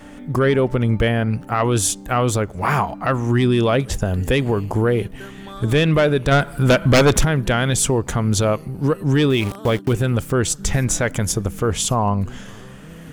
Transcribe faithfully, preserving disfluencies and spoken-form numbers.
Great opening band. I was I was like, wow, I really liked them. They were great. Then by the di- by the time Dinosaur comes up, r- really like within the first ten seconds of the first song,